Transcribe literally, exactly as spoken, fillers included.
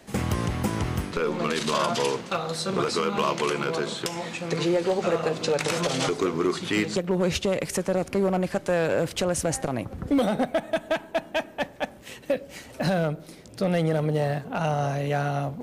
To je úplný blábol. Takové bláboly neřeším. Takže jak dlouho budete v čele té strany? Dokud budu chtít. Jak dlouho ještě chcete Radka Johna nechat v čele své strany? To není na mě a já